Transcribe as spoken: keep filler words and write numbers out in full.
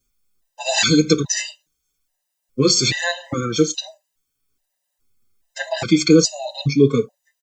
انت كنت بص في انا شفت خفيف كده سمارت لوك اب